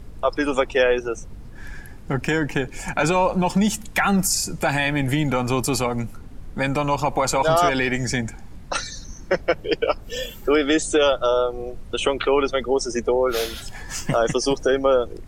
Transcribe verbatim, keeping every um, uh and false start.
Ein bisschen Verkehr ist es. Okay, okay. Also noch nicht ganz daheim in Wien dann sozusagen, wenn da noch ein paar Sachen ja. zu erledigen sind. Ja, du, ihr wisst ja, ähm, das ist schon klar, das ist mein großes Idol und äh, ich versuche da immer